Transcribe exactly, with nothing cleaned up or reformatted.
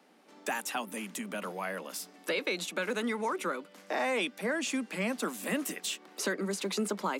That's how they do better wireless. They've aged better than your wardrobe. Hey, Parachute pants are vintage. Certain restrictions apply.